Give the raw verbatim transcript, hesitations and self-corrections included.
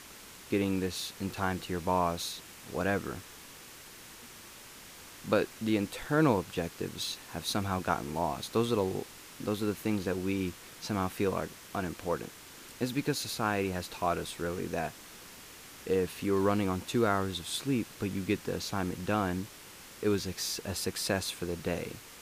getting this in time to your boss, whatever. But the internal objectives have somehow gotten lost. Those are the those are the things that we somehow feel are unimportant. It's because society has taught us really that if you're running on two hours of sleep but you get the assignment done, it was a success for the day.